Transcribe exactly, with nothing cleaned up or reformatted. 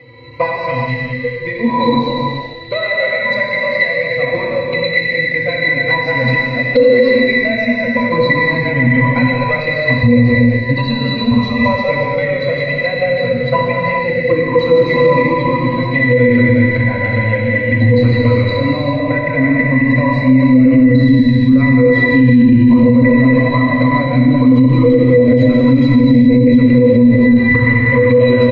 Fácil, dibujos, toda la revista que no sea de Japón no tiene que ser que salga en Asia. Todo eso de Asia Japón considera algo base japonés. Entonces los dibujos son más europeos, americanos, los avengers, ese tipo de cosas que son dibujos que no deben a la realidad de dibujos animados. No, prácticamente porque estamos siguiendo animes subtitulados y cuando ponemos la parte para también con los títulos que son buenísimos. Eso que